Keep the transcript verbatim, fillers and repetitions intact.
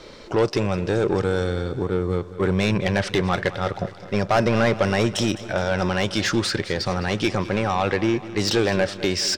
Clothing வந்து ஒரு ஒரு ஒரு மெயின் என்எஃப்டி மார்க்கெட்டாக இருக்கும். நீங்கள் பார்த்தீங்கன்னா இப்போ நைக்கி நம்ம நைக்கி ஷூஸ் இருக்குது. ஸோ அந்த Nike company already digital NFTs